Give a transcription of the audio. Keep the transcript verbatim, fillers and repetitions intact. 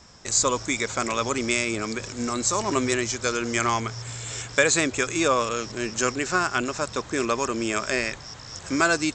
È solo qui che fanno lavori miei, non, non solo non viene citato il mio nome. Per esempio io giorni fa hanno fatto qui un lavoro mio e maledito